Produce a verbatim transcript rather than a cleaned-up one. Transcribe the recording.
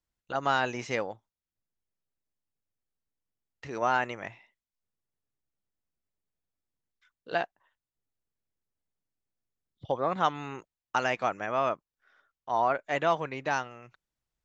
แล้วมารีเซลถือว่านี่ไหมและผมต้องทำอะไรก่อนไหมว่าแบบอ๋อไอดอลคนนี้ดัง